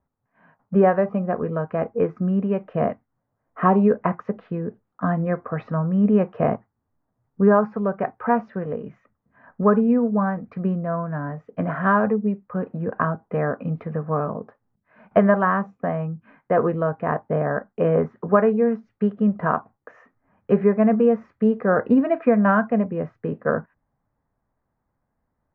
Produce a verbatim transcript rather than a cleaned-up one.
The other thing that we look at is media kit. How do you execute on your personal media kit? We also look at press release. What do you want to be known as, and how do we put you out there into the world? And the last thing that we look at there is, what are your speaking topics? If you're going to be a speaker, even if you're not going to be a speaker,